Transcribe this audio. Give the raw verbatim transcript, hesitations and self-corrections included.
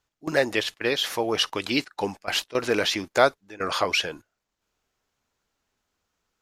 Un any després fou escollit com pastor de la ciutat de Nordhausen.